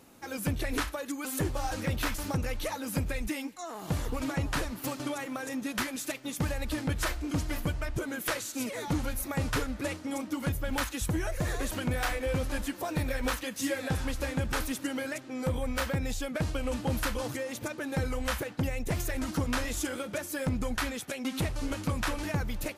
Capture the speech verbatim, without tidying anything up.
Alle sind kein Hit, weil du es überall reinkriegst, Mann, drei Kerle sind dein Ding. Und mein Pimp wird nur einmal in dir drin stecken. Ich will deine Kimme checken, du spielst mit meinem Pimmel fechten. Du willst meinen Pimp lecken und du willst mein Muskel spüren. Ich bin der eine lustige Typ von den drei Musketieren. Lass mich deine Pussy spüren, mir lecken eine Runde. Wenn ich im Bett bin und Bumse brauche ich Pep in der Lunge. Fällt mir ein Text ein, du Kunde, ich höre Bässe im Dunkeln. Ich spreng die Ketten mit Lund und Leer wie Text.